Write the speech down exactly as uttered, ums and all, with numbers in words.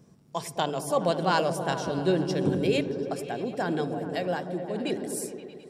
Aztán a szabad választáson döntsön a nép, aztán utána majd meglátjuk, hogy mi lesz.